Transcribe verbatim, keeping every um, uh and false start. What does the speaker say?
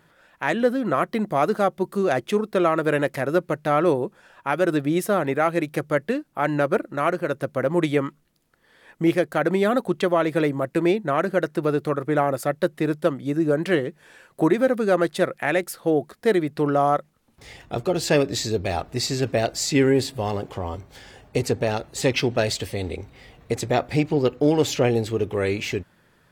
அல்லது நாட்டின் பாதுகாப்புக்கு அச்சுறுத்தலானவர் என கருதப்பட்டாலோ அவரது வீசா நிராகரிக்கப்பட்டு அந்நபர் நாடு கடத்தப்பட முடியும். மிக கடுமையான குற்றவாளிகளை மட்டுமே நாடு கடத்துவது தொடர்பிலான சட்ட திருத்தம் இது என்று குடிவரவு அமைச்சர் அலெக்ஸ் ஹோக் தெரிவித்துள்ளார். I've got to say what this is about. This is about serious violent crime. It's about sexual based offending. It's about people that all Australians would agree should